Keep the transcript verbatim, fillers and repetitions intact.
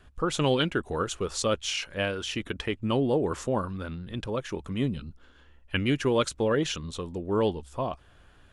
personal intercourse with such as she could take no lower form than intellectual communion, and mutual explorations of the world of thought.